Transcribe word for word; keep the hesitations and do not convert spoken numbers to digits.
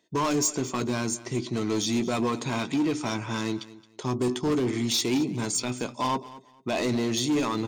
با استفاده از تکنولوژی و با تغییر فرهنگ تا به طور ریشه‌ای مصرف آب و انرژی آنها